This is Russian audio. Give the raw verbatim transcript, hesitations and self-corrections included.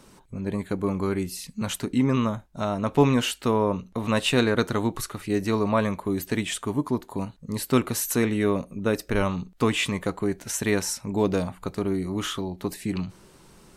Мы наверняка будем говорить, на что именно. А, напомню, что в начале ретро-выпусков я делаю маленькую историческую выкладку, не столько с целью дать прям точный какой-то срез года, в который вышел тот фильм,